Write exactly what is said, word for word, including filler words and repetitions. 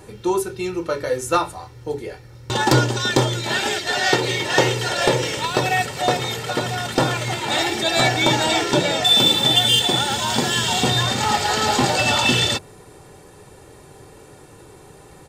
दो से तीन रुपए का इजाफा हो गया है।